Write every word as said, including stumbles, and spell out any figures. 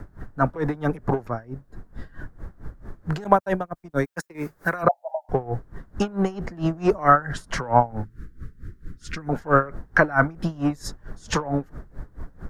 na pwede niyang i-provide. Ginawa tayong mga Pinoy kasi nararamdaman ko, innately we are strong. Strong for calamities, strong